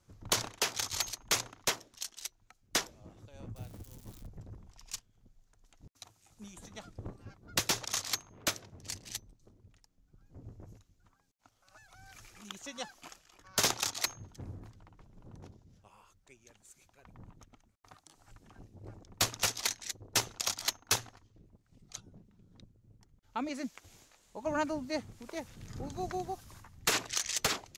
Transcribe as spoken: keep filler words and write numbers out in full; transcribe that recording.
Saya bantu ni saja. Ni saja. Ah, kaya sekali. Ambil sin. Okey, mana tu dia? Putih. Go go go go.